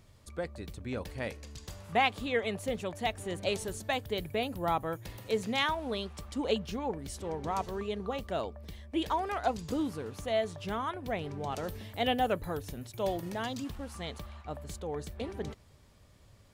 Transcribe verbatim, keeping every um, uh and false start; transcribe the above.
Expect it to be okay. Back here in Central Texas, a suspected bank robber is now linked to a jewelry store robbery in Waco. The owner of Boozer says John Rainwater and another person stole ninety percent of the store's inventory.